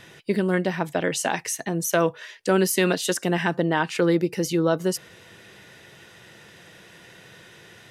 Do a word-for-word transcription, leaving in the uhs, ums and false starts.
you can learn to have better sex. And so don't assume it's just going to happen naturally because you love this.